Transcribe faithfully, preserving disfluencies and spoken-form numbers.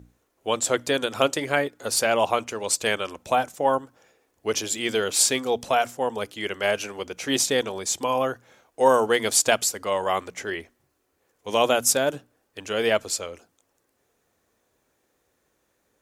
Once hooked in at hunting height, a saddle hunter will stand on a platform, which is either a single platform like you'd imagine with a tree stand, only smaller, or a ring of steps that go around the tree. With all that said, enjoy the episode.